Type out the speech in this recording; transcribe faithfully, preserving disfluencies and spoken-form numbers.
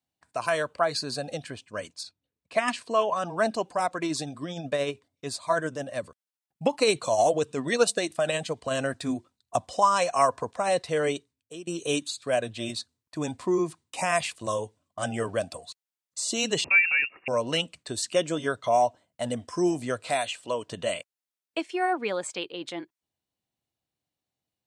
the higher prices and interest rates. Cash flow on rental properties in Green Bay is harder than ever. Book a call with the Real Estate Financial Planner to apply our proprietary eighty-eight strategies to improve cash flow on your rentals. See the for a link to schedule your call and improve your cash flow today. If you're a real estate agent,